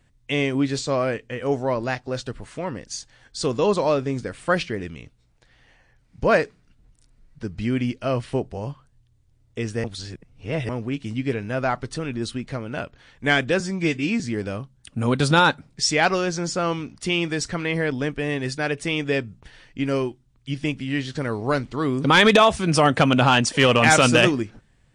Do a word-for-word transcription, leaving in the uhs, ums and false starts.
and we just saw an overall lackluster performance. So those are all the things that frustrated me. But the beauty of football is that, yeah, one week and you get another opportunity this week coming up. Now, it doesn't get easier, though. No, it does not. Seattle isn't some team that's coming in here limping. It's not a team that, you know, you think that you're just going to run through. The Miami Dolphins aren't coming to Heinz Field on Absolutely. Sunday. Absolutely.